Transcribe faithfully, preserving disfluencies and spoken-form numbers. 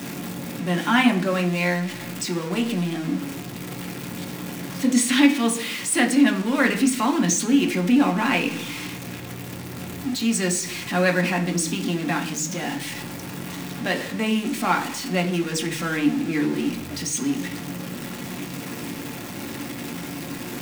then I am going there to awaken him." The disciples said to him, "Lord, if he's fallen asleep, he'll be all right." Jesus, however, had been speaking about his death, but they thought that he was referring merely to sleep.